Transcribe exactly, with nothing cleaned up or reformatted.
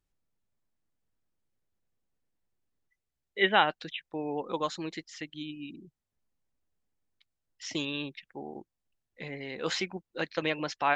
Exato, tipo, eu gosto muito de seguir, sim, tipo, é, eu sigo eh, também algumas